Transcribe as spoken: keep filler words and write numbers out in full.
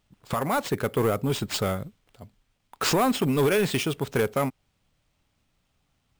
формации, которые относятся там, к сланцу, но в реальности, еще раз повторяю, там